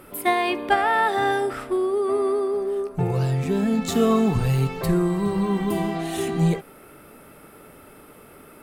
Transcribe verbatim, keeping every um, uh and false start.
在保护，万人中唯独